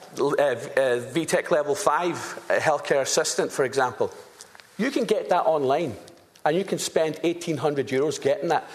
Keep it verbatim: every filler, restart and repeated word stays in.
uh, uh, V TEC Level five uh, healthcare assistant, for example. You can get that online, and you can spend eighteen hundred euros getting that.